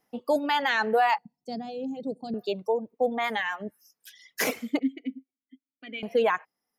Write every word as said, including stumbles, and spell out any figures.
กุ้งแม่น้ำด้วยจะได้ให้ทุกคนกินกุ้งกุ้งแม่น้ำ ประเด็นคืออยาก